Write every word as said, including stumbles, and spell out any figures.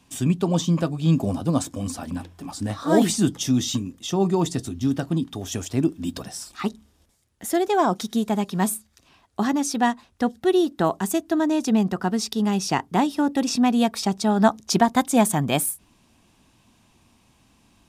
住友信託銀行などがスポンサーになってますね、はい、オフィス中心商業施設住宅に投資をしているリートです。はい、それではお聞きいただきます。お話はトップリートアセットマネジメント株式会社代表取締役社長の千葉達也さんです。